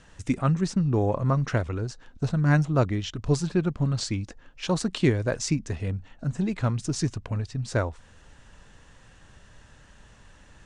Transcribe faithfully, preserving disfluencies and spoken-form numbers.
It is the unwritten law among travellers that a man's luggage deposited upon a seat shall secure that seat to him until he comes to sit upon it himself.